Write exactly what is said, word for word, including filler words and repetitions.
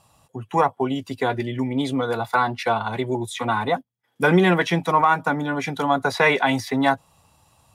cultura politica dell'illuminismo e della Francia rivoluzionaria. Dal millenovecentonovanta al millenovecentonovantasei ha insegnato